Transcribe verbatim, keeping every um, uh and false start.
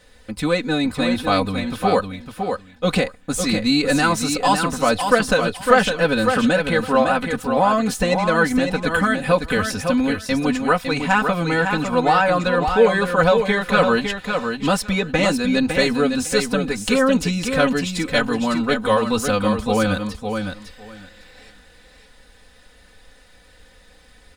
two eight million claims filed the week before. Okay, let's see. The analysis also provides fresh evidence for Medicare for All advocates' long-standing argument that the current healthcare system, in which roughly half of Americans rely on their employer for healthcare coverage, must be abandoned in favor of the system that guarantees coverage to everyone regardless of employment.